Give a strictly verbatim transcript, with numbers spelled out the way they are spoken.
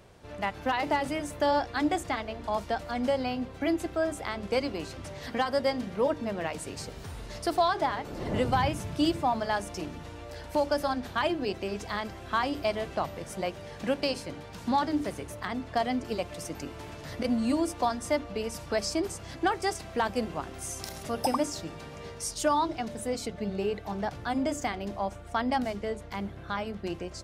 that prioritizes the understanding of the underlying principles and derivations rather than rote memorization. So for that, revise key formulas daily. Focus on high weightage and high error topics like rotation, modern physics and current electricity. Then use concept-based questions, not just plug-in ones. For chemistry, strong emphasis should be laid on the understanding of fundamentals and high weightage